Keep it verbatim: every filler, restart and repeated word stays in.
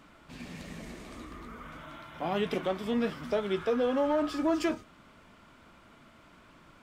Ah, hay otro canto donde me está gritando. No manches, one shot.